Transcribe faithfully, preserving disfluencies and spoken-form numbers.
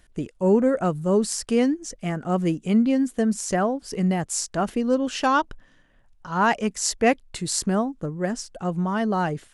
The odor of those skins and of the Indians themselves in that stuffy little shop, I expect to smell the rest of my life.